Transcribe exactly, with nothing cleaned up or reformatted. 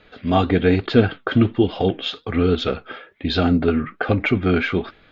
Margareta Knuppelholz-Rosa designed the controversial